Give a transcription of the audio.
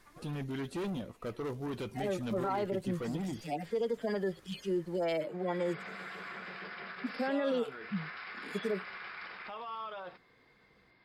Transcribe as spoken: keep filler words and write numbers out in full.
бюллетени, в которых будет отмечено более пяти фамилий. I feel like it's one of those issues where one is eternally.